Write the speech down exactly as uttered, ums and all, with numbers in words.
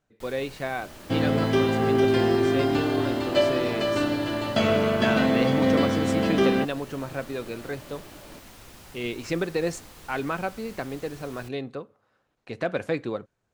por ahí ya tiene algunos conocimientos en el diseño, entonces eh, nada, le es mucho más sencillo y termina mucho más rápido que el resto. Eh, y siempre tenés al más rápido y también tenés al más lento, que está perfecto igual.